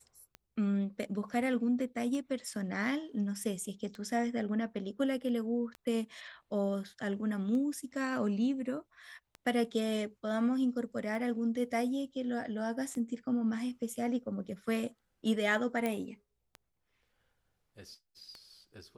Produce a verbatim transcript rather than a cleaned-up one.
mm, pe- buscar algún detalle personal, no sé, si es que tú sabes de alguna película que le guste o s- alguna música o libro, para que podamos incorporar algún detalle que lo, lo haga sentir como más especial y como que fue ideado para ella. Es, es